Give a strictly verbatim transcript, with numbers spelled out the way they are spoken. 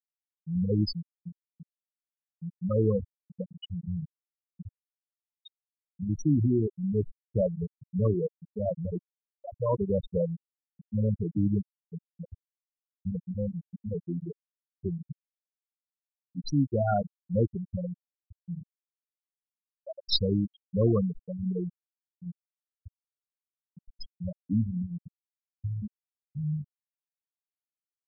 Amazing. No way. You see here in this chapter, Noah, God made all the rest of them. Man to do it. You see God making things. God saves Noah and the family. Not easy.